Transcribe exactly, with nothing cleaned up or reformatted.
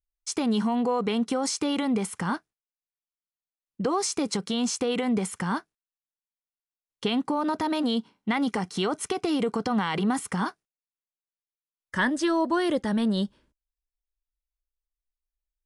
して日本語を勉強しているんですか？どうして貯金しているんですか？健康のために何か気をつけていることがありますか？漢字を覚えるために